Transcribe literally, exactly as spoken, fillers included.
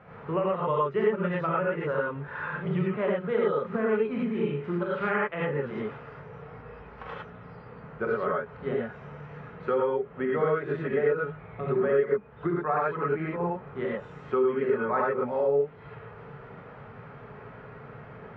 learn about Japanese magnetism, you can feel very easy to attract energy. That's right. Yeah. So we're going to together to make a good prize for the people. Yes. So we can invite them all